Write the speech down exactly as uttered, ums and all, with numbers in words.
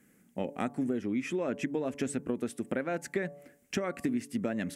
O akú väžu išlo a či bola v čase protestu v prevádzke? Čo aktivisti Baňam